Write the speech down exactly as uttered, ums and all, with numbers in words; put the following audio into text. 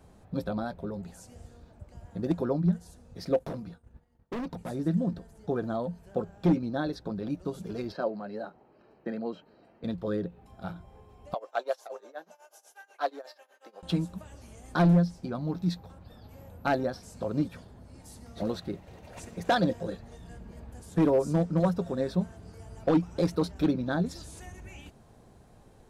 nuestra amada Colombia. En vez de Colombia, es Locombia, único país del mundo gobernado por criminales con delitos de lesa humanidad. Tenemos en el poder a alias Aureliano, alias Timochenko, alias Iván Mordisco, alias Tornillo. Son los que están en el poder. Pero no, no basta con eso. Hoy estos criminales